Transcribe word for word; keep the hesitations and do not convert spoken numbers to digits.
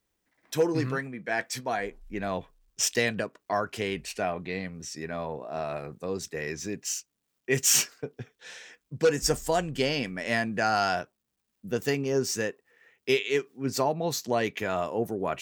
totally mm-hmm. bring me back to my, you know, stand-up arcade style games, you know, uh, those days. It's, it's, but it's a fun game. And uh, the thing is that it, it was almost like uh, Overwatch